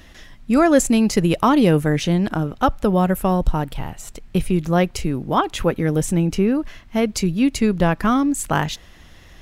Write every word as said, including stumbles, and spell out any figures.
You're listening to the audio version of Up the Waterfall podcast. If you'd like to watch what you're listening to, head to youtube dot com slash